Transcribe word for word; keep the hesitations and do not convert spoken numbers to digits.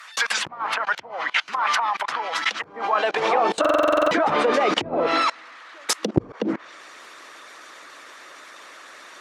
This is my territory, my time for glory. If you wanna be on top, drop the leg, go.